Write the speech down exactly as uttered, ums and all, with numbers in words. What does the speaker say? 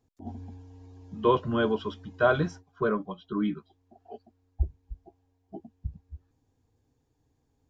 Dos nuevos hospitales fueron construidos.